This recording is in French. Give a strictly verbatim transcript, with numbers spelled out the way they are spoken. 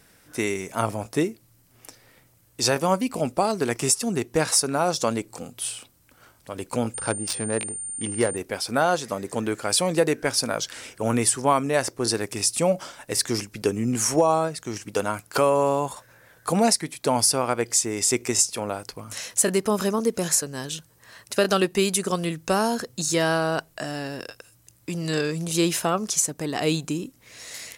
été inventé, j'avais envie qu'on parle de la question des personnages dans les contes. Dans les contes traditionnels, il y a des personnages, et dans les contes de création, il y a des personnages. Et on est souvent amené à se poser la question, est-ce que je lui donne une voix? Est-ce que je lui donne un corps? Comment est-ce que tu t'en sors avec ces, ces questions-là, toi? Ça dépend vraiment des personnages. Tu vois, dans le pays du grand nulle part, il y a euh, une, une vieille femme qui s'appelle Haïdé.